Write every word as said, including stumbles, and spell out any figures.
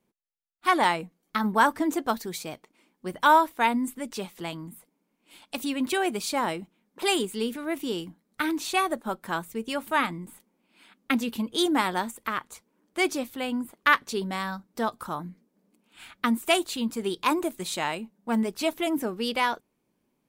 Hello, and welcome to Bottleship with our friends the Jifflings. If you enjoy the show, please leave a review and share the podcast with your friends. And you can email us at the jifflings at gmail dot com. And stay tuned to the end of the show when the Jifflings will read out